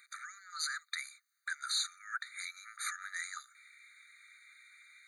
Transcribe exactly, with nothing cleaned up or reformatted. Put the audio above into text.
The room was empty, and the sword hanging from a nail.